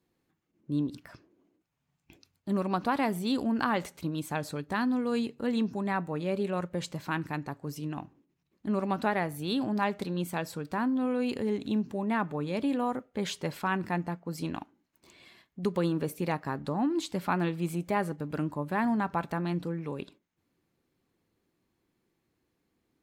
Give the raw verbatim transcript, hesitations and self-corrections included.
Nimic. În următoarea zi, un alt trimis al sultanului îl impunea boierilor pe Ștefan Cantacuzino. În următoarea zi, un alt trimis al sultanului îl impunea boierilor pe Ștefan Cantacuzino. După investirea ca domn, Ștefan îl vizitează pe Brâncoveanu în apartamentul lui.